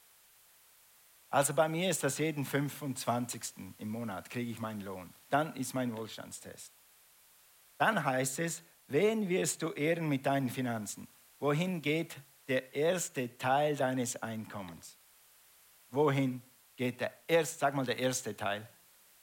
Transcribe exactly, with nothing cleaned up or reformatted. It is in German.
Also bei mir ist das jeden fünfundzwanzigsten im Monat, kriege ich meinen Lohn. Dann ist mein Wohlstandstest. Dann heißt es, wen wirst du ehren mit deinen Finanzen? Wohin geht der erste Teil deines Einkommens? Wohin geht der erste, sag mal der erste Teil?